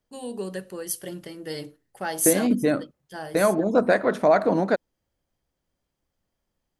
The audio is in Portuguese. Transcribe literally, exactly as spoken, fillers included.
Google depois para entender quais são Tem, esses tem, tem editais. alguns até que eu vou te falar que eu nunca